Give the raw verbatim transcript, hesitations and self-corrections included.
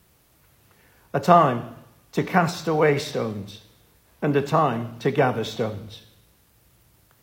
A time to cast away stones, and a time to gather stones.